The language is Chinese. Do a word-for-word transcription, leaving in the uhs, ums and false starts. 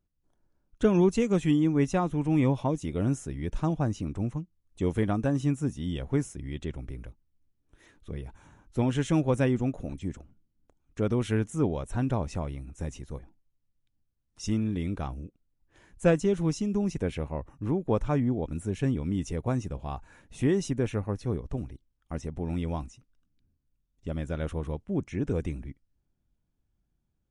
正如杰克逊因为家族中有好几个人死于瘫痪性中风，就非常担心自己也会死于这种病症，所以啊，总是生活在一种恐惧中。这都是自我参照效应在起作用。心灵感悟，在接触新东西的时候，如果它与我们自身有密切关系的话，学习的时候就有动力，而且不容易忘记。下面再来说说不值得定律。